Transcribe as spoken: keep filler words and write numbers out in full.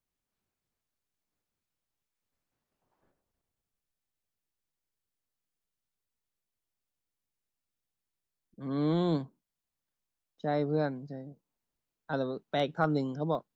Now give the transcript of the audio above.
อืมใช่เพื่อนใช่อ่ะแต่แปลอีกท่อนหนึ่งเขาบอก